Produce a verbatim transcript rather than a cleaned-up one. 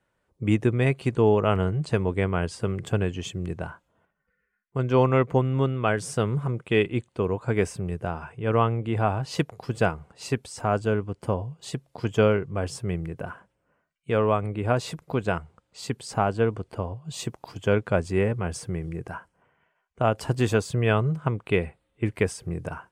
믿음의 기도라는 제목의 말씀 전해주십니다. 먼저 오늘 본문 말씀 함께 읽도록 하겠습니다. 열왕기하 십구 장 십사 절부터 십구 절 말씀입니다. 열왕기하 십구 장 십사 절부터 십구 절까지의 말씀입니다. 다 찾으셨으면 함께 읽겠습니다.